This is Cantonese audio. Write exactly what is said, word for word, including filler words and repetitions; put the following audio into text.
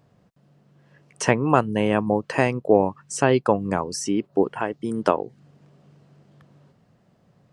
請問你有無聽過西貢牛屎砵喺邊度